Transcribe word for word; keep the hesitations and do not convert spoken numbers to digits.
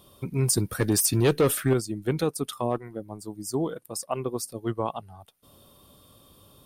sind prädestiniert dafür, sie im Winter zu tragen, wenn man sowieso etwas anderes darüber anhat.